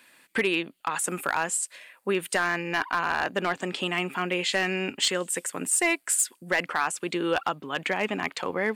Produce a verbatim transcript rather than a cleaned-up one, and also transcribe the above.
pretty awesome for us. We've done uh, the Northland Canine Foundation, Shield six one six, Red Cross. We do a blood drive in October